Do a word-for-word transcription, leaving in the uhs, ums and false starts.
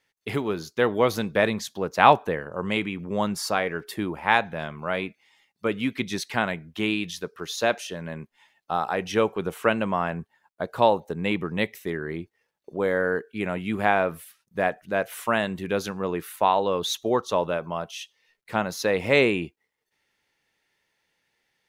it was, there wasn't betting splits out there, or maybe one site or two had them, right? But you could just kind of gauge the perception. And uh, I joke with a friend of mine, I call it the neighbor Nick theory, where, you know, you have that, that friend who doesn't really follow sports all that much kind of say, hey,